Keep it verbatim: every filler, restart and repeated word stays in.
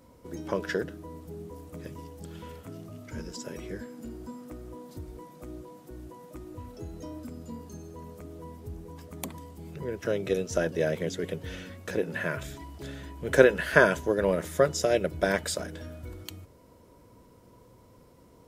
be punctured. Okay, try this side here. We're going to try and get inside the eye here so we can cut it in half. When we cut it in half, we're going to want a front side and a back side.